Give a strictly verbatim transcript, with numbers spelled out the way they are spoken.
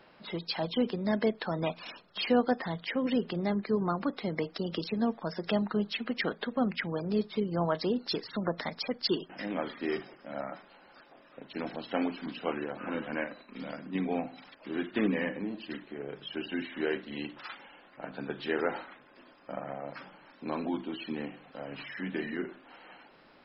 주 자주 긴나베 토네 추어가 다 추리 긴남교 망부터 베기 기진을 거서 겸그 치부초 투범 중원내 주 용어리 지송과 다 쳤지 생각이 아 지금 화상무 좀 처리야 오늘 전에 인공 요리 때문에 이렇게 수수需要이 아 전다 제가 아 망고도 신의 슈대유